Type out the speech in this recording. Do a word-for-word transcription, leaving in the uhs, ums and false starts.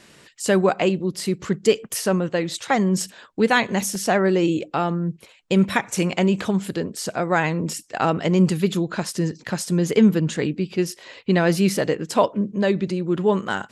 So we're able to predict some of those trends without necessarily um, impacting any confidence around um, an individual customer, customer's inventory, because, you know, as you said at the top, nobody would want that.